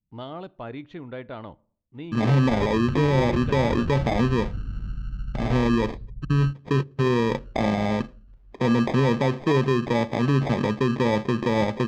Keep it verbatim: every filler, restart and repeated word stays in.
നാളെ പരീക്ഷയുണ്ടായിട്ടാണോ നീ?我们朋友在做这个房地产的这个这个这